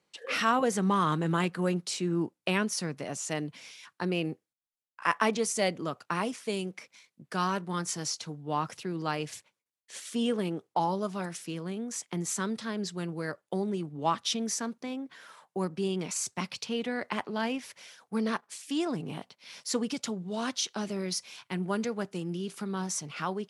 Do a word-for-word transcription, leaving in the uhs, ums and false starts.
how as a mom am I going to answer this? And I mean, I, I just said, look, I think God wants us to walk through life feeling all of our feelings. And sometimes when we're only watching something or being a spectator at life, we're not feeling it. So we get to watch others and wonder what they need from us and how we